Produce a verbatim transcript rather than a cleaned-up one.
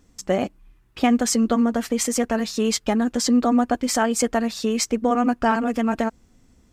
ποια είναι τα συμπτώματα αυτής της διαταραχής, ποια είναι τα συμπτώματα της άλλης διαταραχής, τι μπορώ να κάνω για να